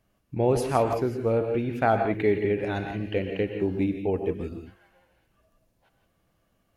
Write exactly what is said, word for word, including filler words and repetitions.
Most houses were prefabricated and intended to be portable.